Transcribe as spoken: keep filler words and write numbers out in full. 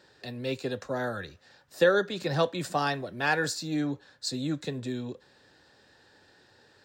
and make it a priority. Therapy can help you find what matters to you so you can do